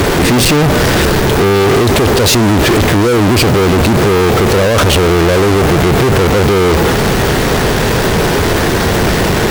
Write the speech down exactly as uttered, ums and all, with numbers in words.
edificio. Eh, esto está siendo estudiado incluso por el equipo que trabaja sobre la ley de P P P por parte de